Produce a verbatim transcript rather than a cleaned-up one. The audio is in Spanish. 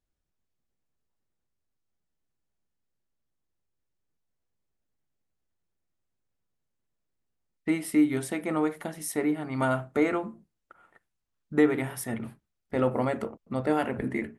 Sí, sí, yo sé que no ves casi series animadas, pero deberías hacerlo. Te lo prometo, no te vas a arrepentir.